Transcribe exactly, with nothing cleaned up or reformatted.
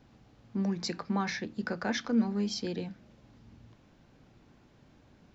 мультик маша и какашка новые серии